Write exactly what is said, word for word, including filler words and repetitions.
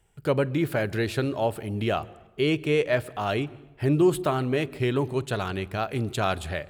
Kabaddi federation of India اے کے F آئی ہندوستان میں کھیلوں کو چلانے کا انچارج ہے۔